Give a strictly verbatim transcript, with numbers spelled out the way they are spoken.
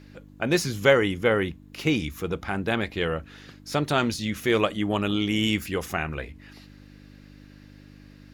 And this is very, very key for the pandemic era. Sometimes you feel like you want to leave your family.